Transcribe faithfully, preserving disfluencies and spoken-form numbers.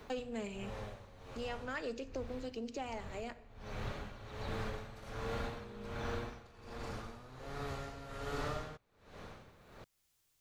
Khi mà nghe ông nói vậy chắc tôi cũng phải kiểm tra lại á.